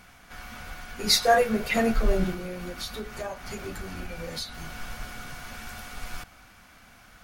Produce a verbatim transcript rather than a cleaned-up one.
He studied mechanical engineering at Stuttgart Technical University.